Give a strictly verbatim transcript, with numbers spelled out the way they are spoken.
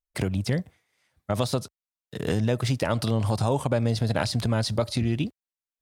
microliter. Maar was dat uh, leukocytenaantal nog wat hoger bij mensen met een asymptomatische bacteriurie?